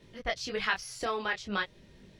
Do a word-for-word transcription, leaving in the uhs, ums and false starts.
that she would have so much money.